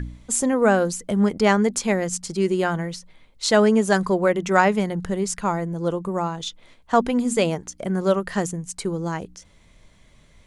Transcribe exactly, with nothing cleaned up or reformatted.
Wilson arose and went down the terrace to do the honors, showing his uncle where to drive in and put his car in the little garage, helping his aunt and the little cousins to alight.